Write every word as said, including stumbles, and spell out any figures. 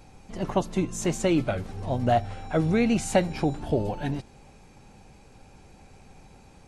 across to Sasebo on there, a really central port, and it's